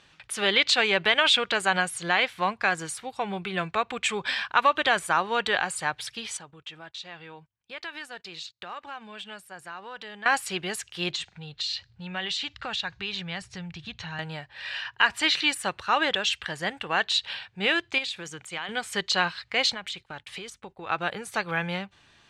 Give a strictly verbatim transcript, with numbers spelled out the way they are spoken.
Zwe liczo je Benošota za nas live wonka ze słuchomobilom popuču, a wopyta zawody a serbskich sobudźiwačerjów. Je to wiezo też dobra możność za zawody na siebie skedźbnić. Nimale šitko však beži miestem digitalnie. A chcešli so prawie dość prezentować, my też w socjalnych sieciach, kaž na przykład Facebooku albo Instagramie,